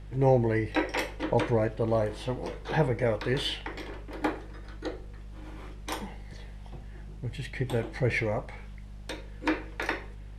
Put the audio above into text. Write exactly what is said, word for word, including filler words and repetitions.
normally operate the lathe. So we'll have a go at this. We'll just keep that pressure up.